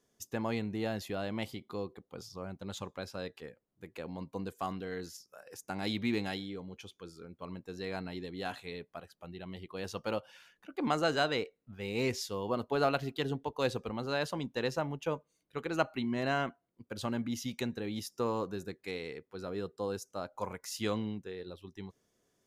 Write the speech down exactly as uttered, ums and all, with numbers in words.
sistema hoy en día en Ciudad de México, que pues obviamente no es sorpresa de que, de que un montón de founders están ahí, viven ahí, o muchos pues eventualmente llegan ahí de viaje para expandir a México y eso, pero creo que más allá de, de eso, bueno, puedes hablar si quieres un poco de eso, pero más allá de eso me interesa mucho, creo que eres la primera persona en V C que entrevisto desde que pues ha habido toda esta corrección de los últimos